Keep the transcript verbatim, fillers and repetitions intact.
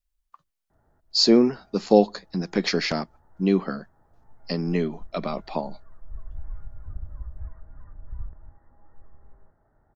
Soon the folk in the picture shop knew her and knew about Paul.